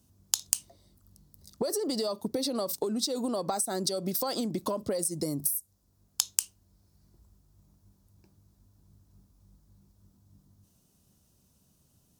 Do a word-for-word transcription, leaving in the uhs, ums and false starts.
Wetin be the occupation of Olusegun Obasanjo before im become president?